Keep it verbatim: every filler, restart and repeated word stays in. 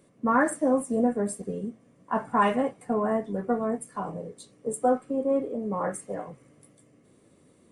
Mars Hills University, a private co-ed liberal arts college, is located in Mars Hill.